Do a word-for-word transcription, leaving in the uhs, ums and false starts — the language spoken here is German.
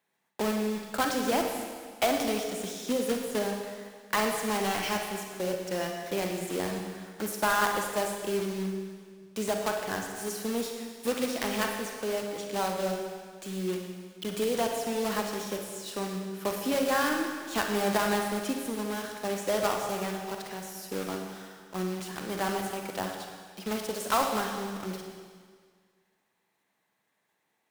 und konnte jetzt endlich, dass ich hier sitze, eins meiner Herzensprojekte realisieren. Und zwar ist das eben dieser Podcast. Das ist für mich wirklich ein Herzensprojekt. Ich glaube, die Idee dazu hatte ich jetzt schon vor vier Jahren. Ich habe mir damals Notizen gemacht, weil ich selber auch sehr gerne Podcasts höre und habe mir damals halt gedacht, ich möchte das auch machen und ich